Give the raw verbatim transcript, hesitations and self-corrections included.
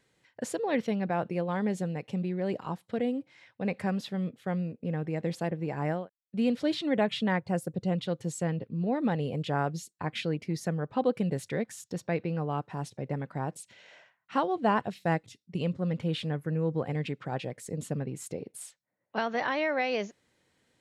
A similar thing about the alarmism that can be really off-putting when it comes from, from, you know, the other side of the aisle. The Inflation Reduction Act has the potential to send more money and jobs actually to some Republican districts, despite being a law passed by Democrats. How will that affect the implementation of renewable energy projects in some of these states? Well, the I R A is